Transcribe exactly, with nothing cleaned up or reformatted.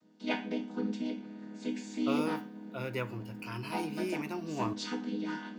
อย่างเด็กคนที่เซ็กซีเออ แบบ เออ เดี๋ยวผมจัดการให้พี่ไม่ต้องห่วง สัญชาตญาณ